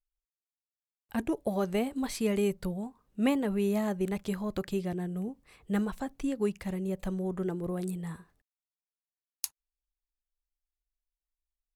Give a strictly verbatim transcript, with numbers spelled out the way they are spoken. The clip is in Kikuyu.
Andũ othe maciarĩtwo mena wĩyathi na kĩhoto kĩigananu na mabatie gũikarania ta mũndũ na mũrũ wa nyina.